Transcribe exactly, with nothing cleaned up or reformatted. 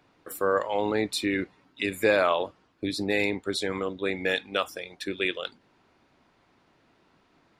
refer only to Yvel, whose name presumably meant nothing to Leland.